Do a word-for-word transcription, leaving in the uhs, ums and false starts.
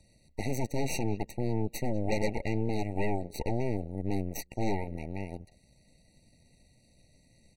hesitation between the two whether to unmade roads alone remains clear in my mind.